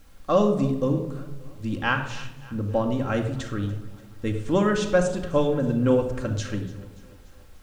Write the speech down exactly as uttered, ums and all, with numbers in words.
Oh, the oak, the ash, and the bonny ivy tree, they flourish best at home in the north country.